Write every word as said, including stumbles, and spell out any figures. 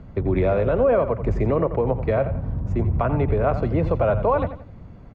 seguridad de la nueva, porque si no nos podemos quedar sin pan ni pedazo, y eso para todas las